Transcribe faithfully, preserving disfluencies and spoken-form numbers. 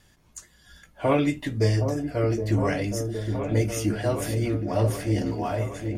Early to bed, early to rise, makes you healthy, wealthy and wise.